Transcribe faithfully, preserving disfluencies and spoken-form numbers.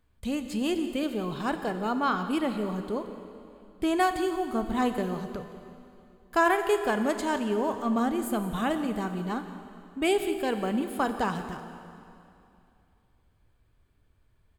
તે જે રીતે વ્યવહાર કરવામાં આવી રહ્યો હતો તેનાથી હું ગભરાઈ ગયો હતો, કારણ કે કર્મચારીઓ અમારી સંભાળ લીધા વિના બેફિકર બની ફરતા હતા.